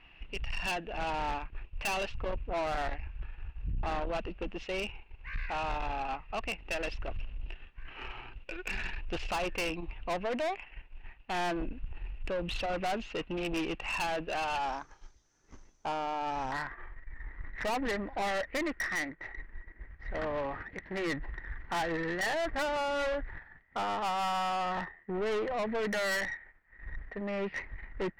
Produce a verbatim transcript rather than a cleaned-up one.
it had a telescope, or uh, what it could say, uh, okay, telescope. The sighting over there, and to observance, it maybe it had a, a problem or any kind, so it needs a little uh, way over there to make it